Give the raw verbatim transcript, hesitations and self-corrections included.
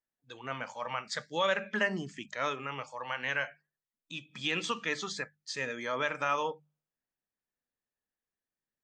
de una mejor manera, se pudo haber planificado de una mejor manera, y pienso que eso se, se debió haber dado